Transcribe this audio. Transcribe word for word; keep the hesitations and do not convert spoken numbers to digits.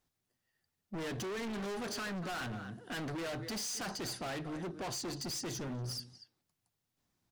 We are doing an overtime ban and we are dissatisfied with the boss's decisions.